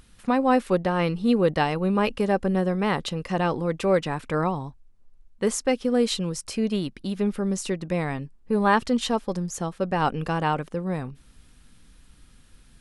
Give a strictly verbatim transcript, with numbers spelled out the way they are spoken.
If my wife would die and he would die, we might get up another match and cut out Lord George after all. This speculation was too deep even for Mister De Baron, who laughed and shuffled himself about and got out of the room.